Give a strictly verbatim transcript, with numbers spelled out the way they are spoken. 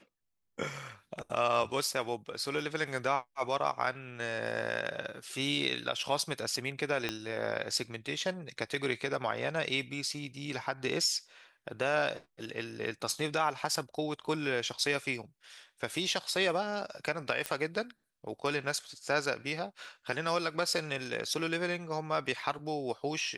آه بص يا بوب، سولو ليفلنج ده عبارة عن آه في الأشخاص متقسمين كده للسيجمنتيشن كاتيجوري كده معينة A B C D لحد S. ده ال- ال- التصنيف ده على حسب قوة كل شخصية فيهم. ففي شخصية بقى كانت ضعيفة جدا وكل الناس بتستهزأ بيها. خليني أقول لك بس إن السولو ليفلنج هم بيحاربوا وحوش